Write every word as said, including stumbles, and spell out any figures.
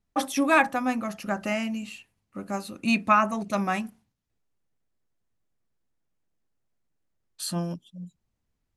Gosto de jogar também, gosto de jogar ténis, por acaso, e pádel também. São.